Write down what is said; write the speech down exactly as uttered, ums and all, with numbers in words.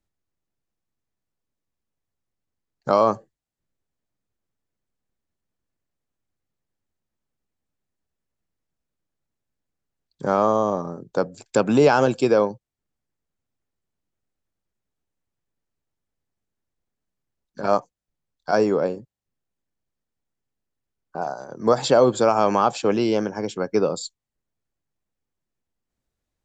اه. اه، طب طب ليه عمل كده اهو؟ اه. ايوه ايوه. آه، وحشه قوي بصراحه، ما اعرفش هو ليه يعمل حاجه شبه كده اصلا.